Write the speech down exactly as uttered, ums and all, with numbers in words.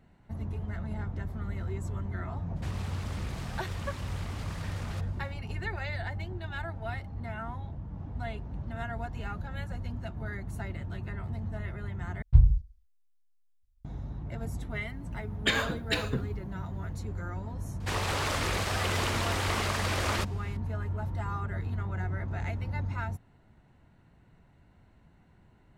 Thinking that we have definitely at least one girl. I mean, either way, I think no matter what now, like, no matter what the outcome is, I think that we're excited. Like, I don't think that it really matters. It was twins. I really, really, really did not want two girls. I didn't want a boy and feel like left out or, you know, whatever. But I think I'm past